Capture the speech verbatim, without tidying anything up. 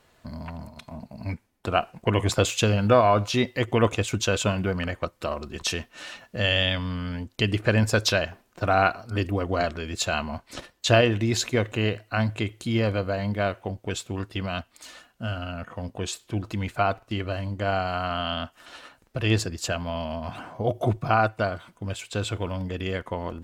tra quello che sta succedendo oggi e quello che è successo nel duemilaquattordici. Ehm, che differenza c'è tra le due guerre, diciamo? C'è il rischio che anche Kiev venga con quest'ultima, eh, con quest'ultimi fatti venga presa, diciamo, occupata, come è successo con l'Ungheria, con,